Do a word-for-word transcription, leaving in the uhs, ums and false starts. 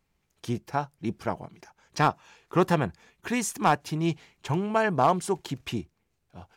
기타 리프라고 합니다. 자, 그렇다면 크리스 마틴이 정말 마음속 깊이